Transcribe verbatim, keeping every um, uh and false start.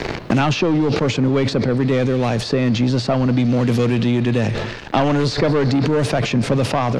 And I'll show you a person who wakes up every day of their life saying, Jesus, I want to be more devoted to you today. I want to discover a deeper affection for the Father.